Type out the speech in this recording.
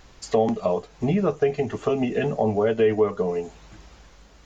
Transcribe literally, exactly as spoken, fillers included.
stormed out, neither thinking to fill me in on where they were going.